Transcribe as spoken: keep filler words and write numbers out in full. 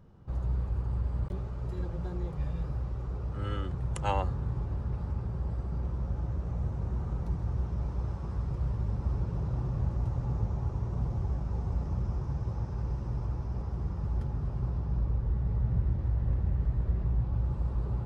तेरा पता नहीं है। हम्म हाँ